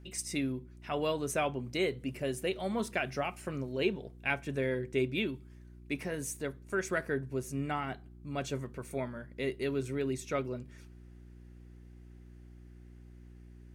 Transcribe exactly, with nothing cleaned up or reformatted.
speaks to how well this album did, because they almost got dropped from the label after their debut because their first record was not much of a performer. It, it was really struggling.